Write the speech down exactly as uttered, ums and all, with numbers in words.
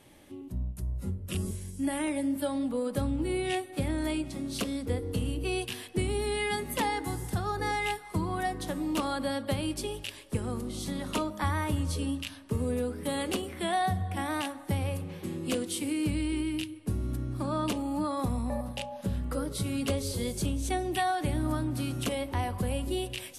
男人总不懂女人眼泪真实的意义，女人猜不透男人忽然沉默的背景。有时候爱情不如和你喝咖啡有趣。哦哦，过去的事情想早点忘记，却爱回忆。